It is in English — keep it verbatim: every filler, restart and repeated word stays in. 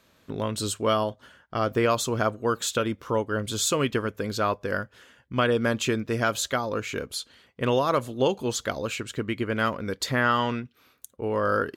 loans as well. Uh, they also have work-study programs. There's so many different things out there. Might I mention they have scholarships, and a lot of local scholarships could be given out in the town or